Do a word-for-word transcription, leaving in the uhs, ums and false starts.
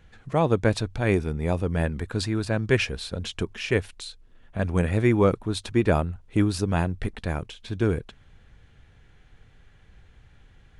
rather better pay than the other men because he was ambitious and took shifts, and when heavy work was to be done, he was the man picked out to do it.